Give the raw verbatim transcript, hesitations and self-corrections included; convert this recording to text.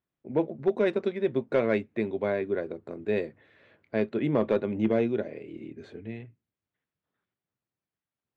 僕僕がいた時で物価がいってんごばいぐらいだったんで、えっと、今はだいたいにばいぐらいですよね。